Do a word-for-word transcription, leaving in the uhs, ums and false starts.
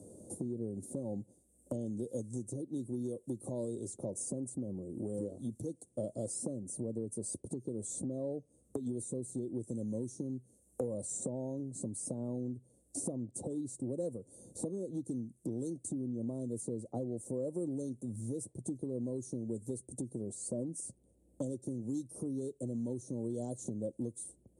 theater and film. And the, uh, the technique we we call it is called sense memory, where yeah. you pick a, a sense, whether it's a particular smell that you associate with an emotion, or a song, some sound, some taste, whatever. Something that you can link to in your mind that says, I will forever link this particular emotion with this particular sense, and it can recreate an emotional reaction that looks